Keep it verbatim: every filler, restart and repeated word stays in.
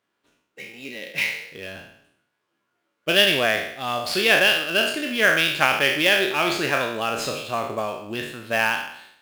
they need it. Yeah. But anyway, um, so yeah, that, that's going to be our main topic. We have, obviously have a lot of stuff to talk about with that.